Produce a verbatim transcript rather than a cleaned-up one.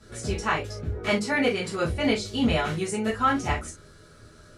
you typed and turn it into a finished email using the context